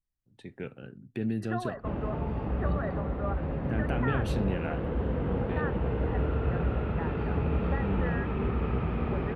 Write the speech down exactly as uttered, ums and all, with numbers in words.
这个呃边边角角，身尾动作，身尾动作，但是大面儿是你来的。大 OK。面还是比较简单的，但是嗯我觉